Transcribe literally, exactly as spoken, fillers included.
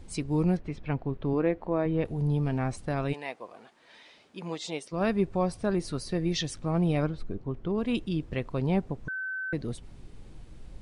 sigurnosti spram kulture koja je u njima nastajala i negovana. Imućniji slojevi postali su sve više skloni evropskoj kulturi i preko nje popularni